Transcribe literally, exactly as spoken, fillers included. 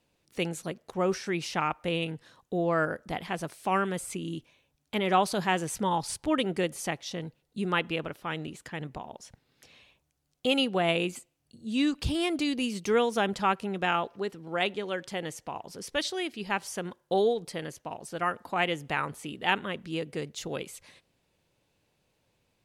things like grocery shopping or that has a pharmacy, and it also has a small sporting goods section, you might be able to find these kind of balls. Anyways, you can do these drills I'm talking about with regular tennis balls, especially if you have some old tennis balls that aren't quite as bouncy. That might be a good choice.